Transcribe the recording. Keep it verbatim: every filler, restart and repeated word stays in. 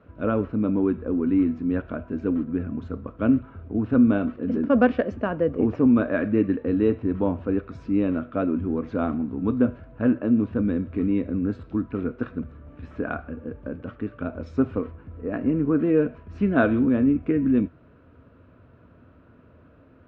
راهو ثم مواد أولية لازم يقع التزود بها مسبقا، وثم برشا استعدادات، وثم إعداد الآلات. بون فريق الصيانة قالوا اللي هو رجع منذ مدة، هل أنه ثم إمكانية أن الناس الكل ترجع تخدم في الساعة الدقيقة الصفر؟ يعني هذا سيناريو يعني كان بالإمكان.